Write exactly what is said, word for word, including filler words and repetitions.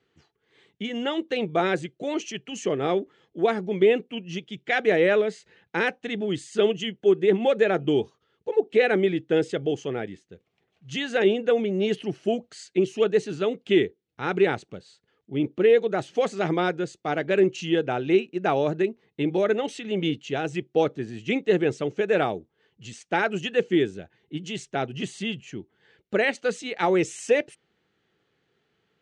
E não tem base constitucional o argumento de que cabe a elas a atribuição de poder moderador, como quer a militância bolsonarista. Diz ainda o ministro Fux em sua decisão que, abre aspas, o emprego das Forças Armadas para a garantia da lei e da ordem, embora não se limite às hipóteses de intervenção federal, de estados de defesa e de estado de sítio, presta-se ao excep...